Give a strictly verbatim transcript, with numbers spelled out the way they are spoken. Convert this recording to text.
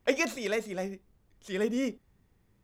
ไอ้เงี้ยสีอะไรสีอะไรสีอะไรดี